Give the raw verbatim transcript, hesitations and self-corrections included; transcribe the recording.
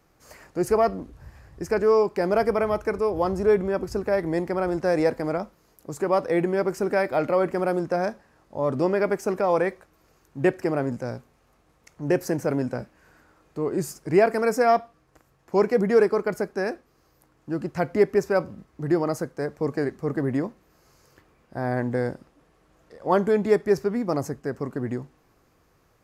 तो इसके बाद इसका जो कैमरा के बारे में बात करें तो वन जीरो एट मेगापिक्सल का एक मेन कैमरा मिलता है, रियर कैमरा। उसके बाद एट मेगापिक्सल का एक अल्ट्रा वाइड कैमरा मिलता है और दो मेगापिक्सल का और एक डेप्थ कैमरा मिलता है, डेप्थ सेंसर मिलता है। तो इस रियर कैमरे से आप फोर के वीडियो रिकॉर्ड कर सकते हैं, जो कि थर्टी एफ पी एस पे आप वीडियो बना सकते हैं, फोर के फोर के video, and one twenty F P S पे भी बना सकते हैं फोर के वीडियो।